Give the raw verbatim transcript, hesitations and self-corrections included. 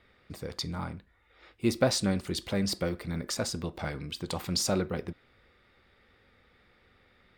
thirty-nine. He is best known for his plain-spoken and accessible poems that often celebrate the